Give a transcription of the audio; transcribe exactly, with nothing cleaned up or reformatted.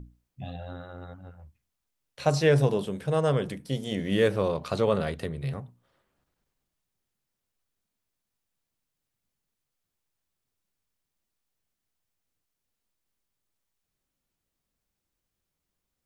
아, 타지에서도 좀 편안함을 느끼기 위해서 가져가는 아이템이네요.